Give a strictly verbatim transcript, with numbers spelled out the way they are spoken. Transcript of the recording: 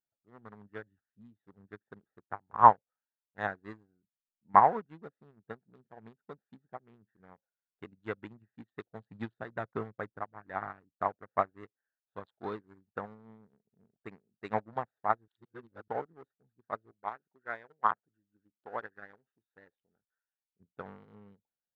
Caramba, num dia difícil, num dia que você você tá mal, né, às vezes mal eu digo assim, tanto mentalmente quanto fisicamente, né. Aquele dia bem difícil, você conseguiu sair da cama pra ir trabalhar e tal, pra fazer suas coisas, então tem tem algumas fases de só de você conseguir fazer o básico já é um ato de de vitória, já é um sucesso, né. Então